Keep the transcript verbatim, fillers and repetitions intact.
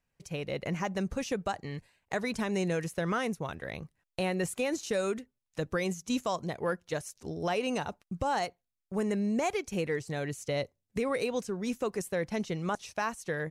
and had them push a button every time they noticed their minds wandering. And the scans showed the brain's default network just lighting up. But when the meditators noticed it, they were able to refocus their attention much faster